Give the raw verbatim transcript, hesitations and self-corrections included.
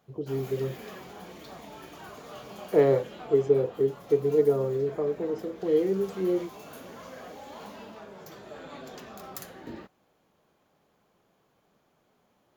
inclusive, né? É, pois é, foi, foi bem legal. Eu tava conversando com eles e ele.